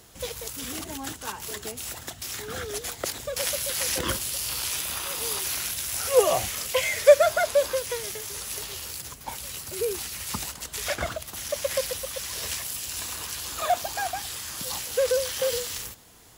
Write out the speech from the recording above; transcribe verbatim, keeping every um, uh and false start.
You need in one spot, okay?